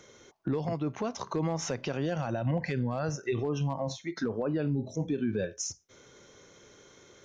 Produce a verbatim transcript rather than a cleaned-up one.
Laurent Depoitre commence sa carrière à la Montcainoise et rejoint ensuite le Royal Moucron Péruwelz.